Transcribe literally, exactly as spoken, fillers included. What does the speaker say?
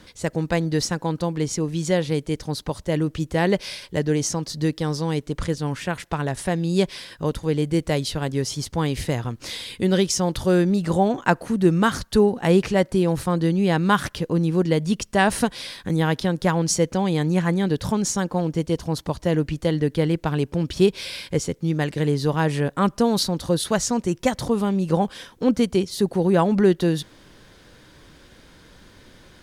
Sa compagne de cinquante ans blessée au visage a été transportée à l'hôpital. L'adolescente de quinze ans a été prise en charge par la famille. Retrouvez les détails sur radio six point f r. Une rixe entre migrants à coups de marteau a éclaté en fin de nuit à Marques au niveau de la digue Taf. Un Irakien de quarante-sept ans et un Iranien de trente-cinq ans ont été transportés à l'hôpital de Calais par les pompiers. Cette nuit, malgré les orages intenses, entre soixante et quatre-vingts migrants ont été secourus à Ambleteuse.